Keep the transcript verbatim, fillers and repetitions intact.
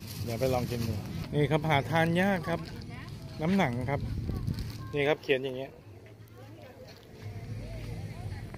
เดี๋ยวไปลองกินดูนี่ครับหาทานยากครับน้ำหนังครับนี่ครับเขียนอย่างเงี้ย